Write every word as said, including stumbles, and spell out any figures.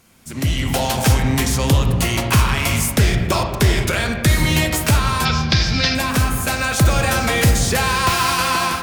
Зміва фонні солодкі аїсти, тобто тремти.